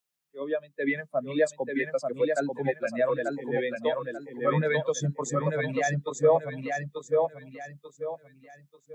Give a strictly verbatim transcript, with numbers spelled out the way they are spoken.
que obviamente vienen familias completas, familias como planearon el evento, fue un evento cien por ciento familiar, entonces familiar, entonces familiar, entonces familiar, entonces